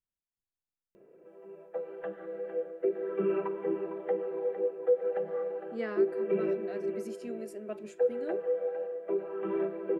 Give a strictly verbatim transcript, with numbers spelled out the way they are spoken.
Ja, können wir machen. Also die Besichtigung ist in Bad Springe.